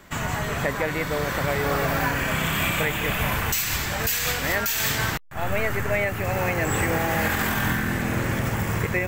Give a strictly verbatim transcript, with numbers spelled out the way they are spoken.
Sadyal dito saka yung presyo. Ayan. Ah, mayans, ito mayans yung ano mayans yung ito yung